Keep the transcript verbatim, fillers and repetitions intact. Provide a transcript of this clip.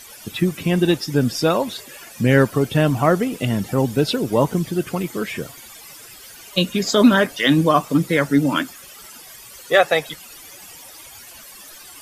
The two candidates themselves, Mayor Pro Tem Harvey and Harold Visser, welcome to the twenty-first Show. Thank you so much, and welcome to everyone. Yeah, thank you.